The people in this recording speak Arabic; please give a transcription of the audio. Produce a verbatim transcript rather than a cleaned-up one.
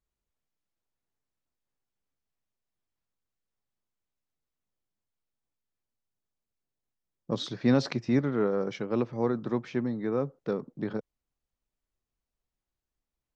اصل في ناس كتير آه، شغاله في حوار الدروب شيبينج ده بت- بيخ...